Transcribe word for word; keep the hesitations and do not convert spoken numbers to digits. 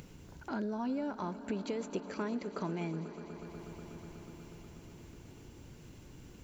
A lawyer of Bridges declined to comment.